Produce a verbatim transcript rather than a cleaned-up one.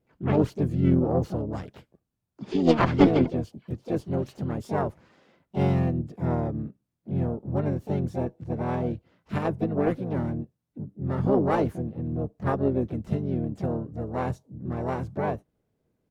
most of you also like. It's really just, it's just notes to myself. And, um, you know, one of the things that, that I have been working on my whole life, and, and will probably will continue until the last my last breath,